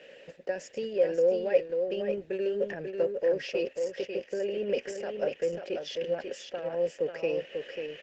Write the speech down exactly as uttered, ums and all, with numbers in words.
Dusty yellow, white, pink, blue, and purple shades typically makes up a vintage large style bouquet.